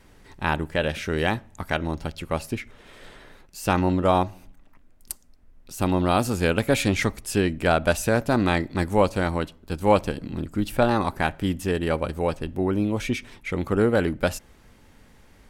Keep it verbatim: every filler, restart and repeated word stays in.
árukeresője, akár mondhatjuk azt is. Számomra, számomra az az érdekes, én sok céggel beszéltem, meg, meg volt olyan, hogy tehát volt egy mondjuk ügyfelem, akár pizzéria, vagy volt egy bowlingos is, és amikor ővelük beszéltem,